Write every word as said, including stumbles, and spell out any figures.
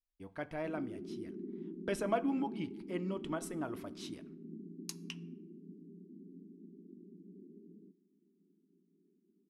yo kata hela mia achiel. Pesa maduong' mogik en note mar siling aluf achiel.